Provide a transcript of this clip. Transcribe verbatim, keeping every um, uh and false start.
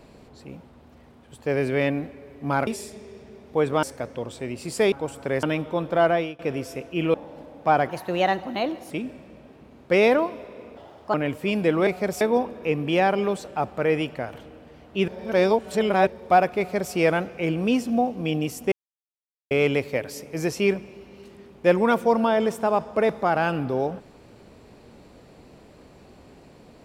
¿sí? Si ustedes ven Marcos, pues van a catorce, dieciséis, Marcos tres, van a encontrar ahí que dice, y lo para que estuvieran con él. Sí, pero con, con el fin de luego ejercer, enviarlos a predicar. Y para que ejercieran el mismo ministerio que él ejerce. Es decir, de alguna forma él estaba preparando